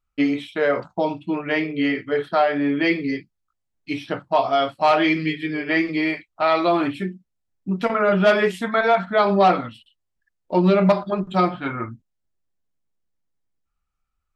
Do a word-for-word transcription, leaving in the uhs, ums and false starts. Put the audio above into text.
işte fontun rengi vesairenin rengi, işte fa e, fare imlecinin rengini ayarlaman için muhtemelen özelleştirmeler falan vardır. Onlara bakmanı tavsiye ederim.